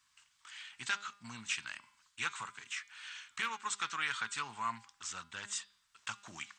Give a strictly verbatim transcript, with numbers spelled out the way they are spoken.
Итак, мы начинаем. Яков Аркадьевич, первый вопрос, который я хотел вам задать, такой.